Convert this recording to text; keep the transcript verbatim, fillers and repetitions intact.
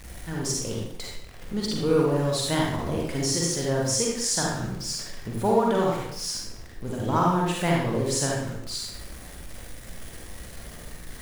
I was eight. Mister Burwell's family consisted of six sons and four daughters, with a large family of servants.